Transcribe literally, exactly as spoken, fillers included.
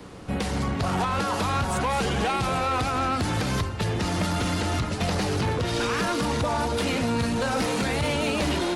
while our hearts were young. I'm walking in the rain,